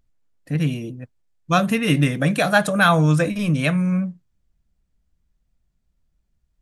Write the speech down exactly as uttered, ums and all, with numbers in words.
Thế thì vâng, thế để để bánh kẹo ra chỗ nào dễ nhìn nhỉ em?